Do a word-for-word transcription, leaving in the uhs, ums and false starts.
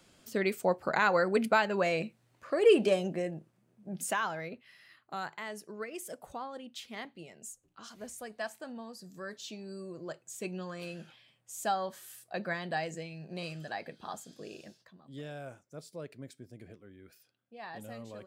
thirty-four per hour, which, by the way, pretty dang good salary, uh, as race equality champions. Oh, that's like, that's the most virtue like signaling, self-aggrandizing name that I could possibly come up yeah, with. Yeah, that's like, it makes me think of Hitler Youth. Yeah, you essentially. Know, like,